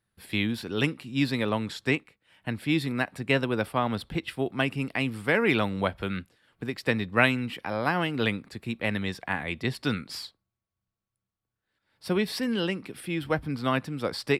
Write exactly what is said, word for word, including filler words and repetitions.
Fuse Link using a long stick, and fusing that together with a farmer's pitchfork, making a very long weapon with extended range, allowing Link to keep enemies at a distance. So we've seen Link fuse weapons and items like sticks,